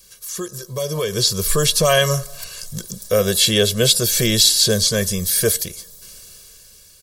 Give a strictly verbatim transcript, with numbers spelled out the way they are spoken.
For, by the way, this is the first time uh, that she has missed the feast since nineteen fifty.